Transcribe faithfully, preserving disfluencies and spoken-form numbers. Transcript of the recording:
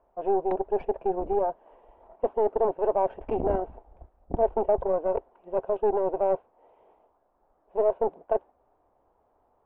a živú vieru pre všetkých ľudí a ja som jej potom zveroval všetkých nás. Ja som ďakoval za, za každého jedného z vás. Zveroval som tak